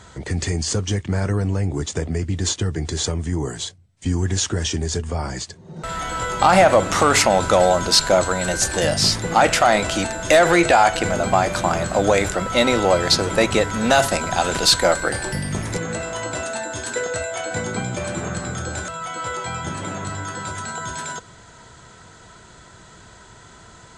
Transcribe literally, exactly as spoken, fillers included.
and contains subject matter and language that may be disturbing to some viewers. Viewer discretion is advised. I have a personal goal in discovery, and it's this. I try and keep every document of my client away from any lawyer so that they get nothing out of discovery.